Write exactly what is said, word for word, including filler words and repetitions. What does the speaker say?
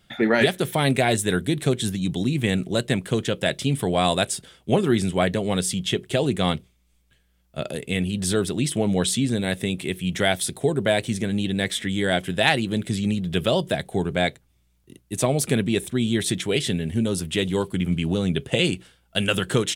Right. You have to find guys that are good coaches that you believe in, let them coach up that team for a while. That's one of the reasons why I don't want to see Chip Kelly gone. Uh, and he deserves at least one more season. I think if he drafts a quarterback, he's going to need an extra year after that even because you need to develop that quarterback. It's almost going to be a three-year situation, and who knows if Jed York would even be willing to pay another coach